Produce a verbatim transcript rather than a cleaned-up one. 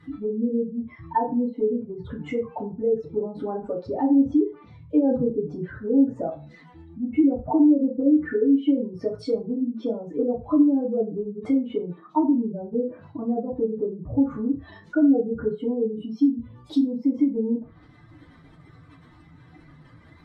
des mélodies atmosphériques, des structures complexes pour un son à la fois qui est agressif et introspectif, rien que ça. Depuis leur premier E P, Creation, sorti en deux mille quinze, et leur premier album, The Invitation, en deux mille vingt-deux, on aborde des thèmes profonds, comme la dépression et le suicide, qui n'ont cessé de monter.